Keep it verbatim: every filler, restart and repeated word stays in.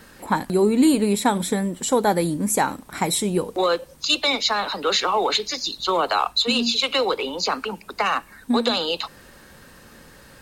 款，由于利率上升受到的影响还是有的。我基本上很多时候我是自己做的，所以其实对我的影响并不大。嗯、我等于